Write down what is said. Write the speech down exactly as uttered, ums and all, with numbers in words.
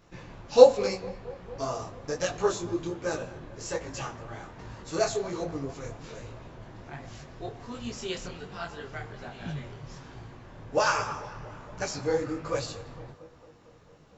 hopefully uh, that that person will do better the second time around. So that's what we're hoping with Flavor Flav. Right. Well, who do you see as some of the positive rappers out nowadays? Wow, that's a very good question.